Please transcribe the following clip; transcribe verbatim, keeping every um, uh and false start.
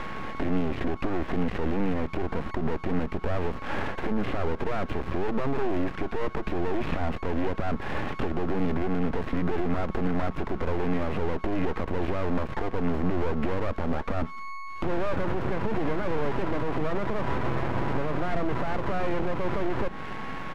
Финиш летует, финишная линия, Кирков, Кубакина, Китавов, финишало Трачев, Банру, Искитова покинула шестая vieta. Kiek daugiau nei dvi minutės lyderiui Martinui Macikui pralaimėjo Žalapui, jog atvažiavimas kopomis buvo gera pamoka. Vairuotojas bus nesunkiai, viena vėliau tiek nedaug kilometrų, dabar darom į startą ir matau pavyko.